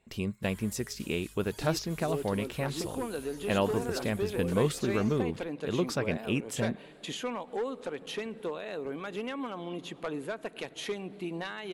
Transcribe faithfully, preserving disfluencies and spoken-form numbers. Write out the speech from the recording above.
nineteen sixty-eight with a Tustin, California cancel, and although the stamp has been mostly removed, it looks like an eight cent.